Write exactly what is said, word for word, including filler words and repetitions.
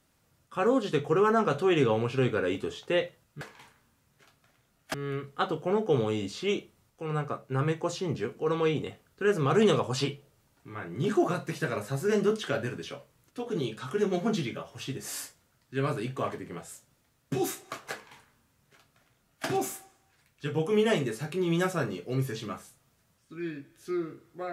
かろうじてこれはなんかトイレが面白いからいいとして、うん、あとこの子もいいし、このなんかなめこ真珠、これもいいね。とりあえず丸いのが欲しい。まあにこ買ってきたからさすがにどっちか出るでしょ。特に隠れ桃尻が欲しいです。じゃあまずいっこ開けていきます。ポスポス。じゃあ僕見ないんで先に皆さんにお見せします。スリー、ツー、ワン。